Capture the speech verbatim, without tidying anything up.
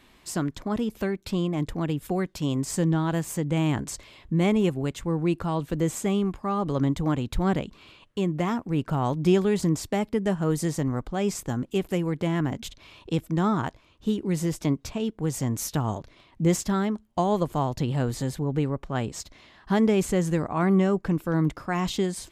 some twenty thirteen and twenty fourteen Sonata sedans, many of which were recalled for the same problem in twenty twenty. In that recall, dealers inspected the hoses and replaced them if they were damaged. If not, heat-resistant tape was installed. This time, all the faulty hoses will be replaced. Hyundai says there are no confirmed crashes,